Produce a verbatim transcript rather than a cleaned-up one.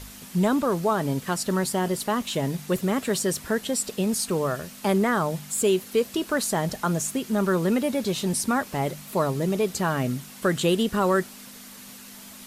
Number one in customer satisfaction with mattresses purchased in-store. And now, save fifty percent on the Sleep Number limited edition smart bed for a limited time. For J D Power